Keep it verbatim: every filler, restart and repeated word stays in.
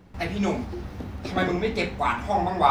ไอพี่หนุ่มทำไมมึงไม่เก็บกวาดห้องบ้างวะ